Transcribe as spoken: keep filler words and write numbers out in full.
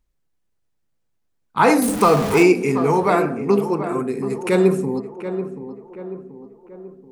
عايز طب ايه اللي هو بقى ندخل او نتكلم في